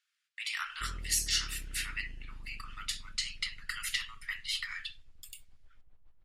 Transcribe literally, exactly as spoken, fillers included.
Wie die anderen Wissenschaften verwenden Logik und Mathematik den Begriff der Notwendigkeit.